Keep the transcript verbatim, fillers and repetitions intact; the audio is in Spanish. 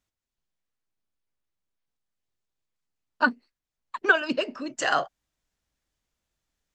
Ah, no lo había escuchado.